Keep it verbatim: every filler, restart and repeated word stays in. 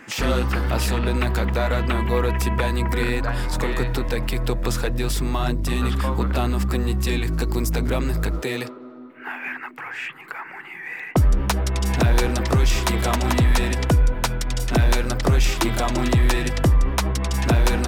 Особенно, когда родной город тебя не греет. Сколько тут таких, кто посходил с ума от денег, утону в канителях, как в инстаграмных коктейлях. Наверное, проще никому не верить. Наверное, проще никому не верить. Наверное, проще никому не верить. Наверное,